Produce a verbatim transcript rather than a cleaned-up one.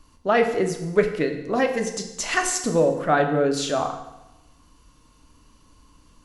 Life is wicked. Life is detestable, cried Rose Shaw.